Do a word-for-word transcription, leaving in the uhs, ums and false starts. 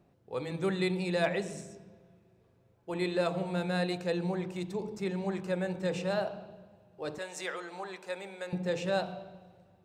ومن ذل إلى عز. قل اللهم مالك الملك تؤتي الملك من تشاء وتنزع الملك ممن تشاء